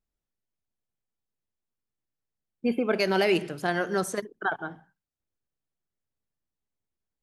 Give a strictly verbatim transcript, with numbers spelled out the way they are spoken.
Sí, sí, porque no la he visto, o sea, no, no sé de qué trata.